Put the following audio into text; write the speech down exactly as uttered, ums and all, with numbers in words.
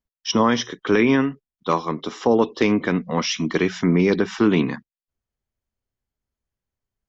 Sneinske klean doggen te folle tinken oan syn gereformearde ferline.